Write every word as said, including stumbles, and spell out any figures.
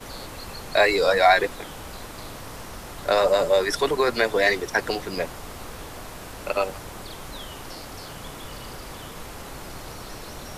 ايوه ايوه عارفها. اه اه اه بيدخلوا جوه دماغه يعني بيتحكموا في دماغه. اه